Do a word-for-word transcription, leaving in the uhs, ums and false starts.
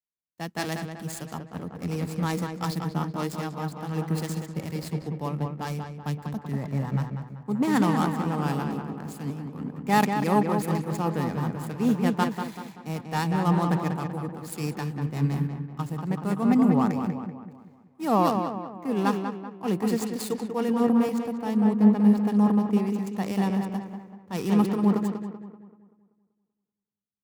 tällaiset kissatappelut. Eli jos naiset asetetaan toisiaan vastaan, oli kyseessä sitten eri sukupolvet tai vaikkapa työelämä. Mutta mehän ollaan sillä lailla niin tässä niin kärkijoukoissa, niin kuin saatoin vähän tässä vihjata, että me ollaan monta kertaa puhuttu siitä, miten me asetamme toivomme nuoriin. Joo, kyllä. Oli kyse sitten sukupuolinormeista tai muuten tämmöisestä normatiivisesta elämästä tai ilmastonmuutoksesta.